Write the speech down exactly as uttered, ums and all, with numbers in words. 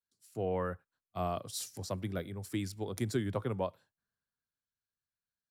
for uh for something like, you know, Facebook. Okay, so you're talking about